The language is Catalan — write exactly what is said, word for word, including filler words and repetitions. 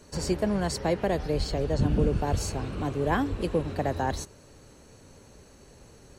Necessiten un espai per a créixer i desenvolupar-se, madurar i concretar-se.